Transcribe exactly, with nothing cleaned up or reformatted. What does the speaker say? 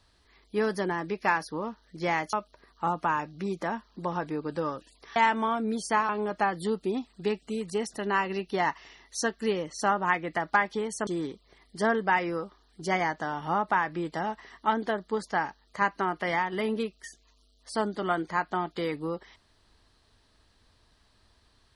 योजना विकास हो ज्या हपा बित बहबिएको दो याम मिसाङ्गता जुपी व्यक्ति ज्येष्ठ नागरिक या सक्रिय सहभागिता पाखे जलवायु ज्यायात हपा बित अन्तर्पुस्ता थातया लैंगिक सन्तुलन थात टेगु